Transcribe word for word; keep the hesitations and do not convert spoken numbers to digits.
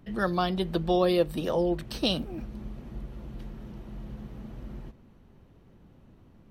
It reminded the boy of the old king.